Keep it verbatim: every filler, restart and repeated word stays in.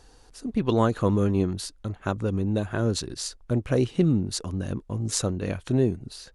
Some people like harmoniums and have them in their houses and play hymns on them on Sunday afternoons.